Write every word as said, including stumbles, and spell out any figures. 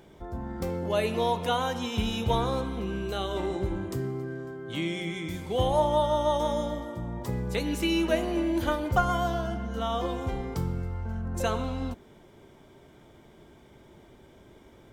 為我假意挽留，如果情是永恆不朽，怎